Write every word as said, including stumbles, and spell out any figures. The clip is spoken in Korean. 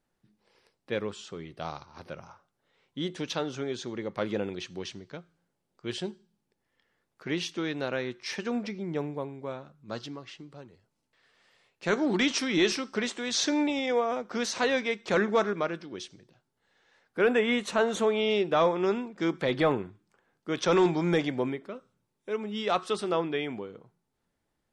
때로소이다 하더라. 이 두 찬송에서 우리가 발견하는 것이 무엇입니까? 그것은 그리스도의 나라의 최종적인 영광과 마지막 심판이에요. 결국 우리 주 예수 그리스도의 승리와 그 사역의 결과를 말해주고 있습니다. 그런데 이 찬송이 나오는 그 배경, 그 전후 문맥이 뭡니까? 여러분 이 앞서서 나온 내용이 뭐예요?